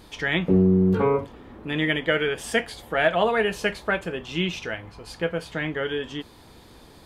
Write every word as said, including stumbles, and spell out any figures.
string. And then you're going to go to the sixth fret, all the way to the sixth fret to the G string. So skip a string, go to the G.